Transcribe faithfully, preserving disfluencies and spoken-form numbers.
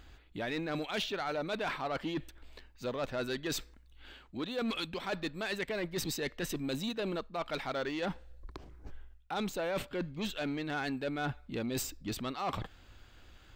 يعني انها مؤشر على مدى حركية ذرات هذا الجسم، ودي تحدد ما اذا كان الجسم سيكتسب مزيدا من الطاقة الحرارية ام سيفقد جزءا منها عندما يمس جسما اخر.